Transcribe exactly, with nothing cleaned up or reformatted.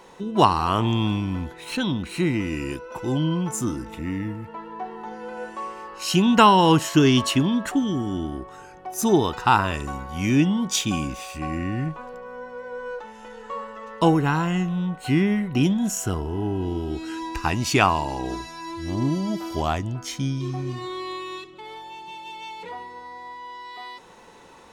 吾往甚是孔子之。行到水穷处，坐看云起时。偶然值林叟，谈笑无还期。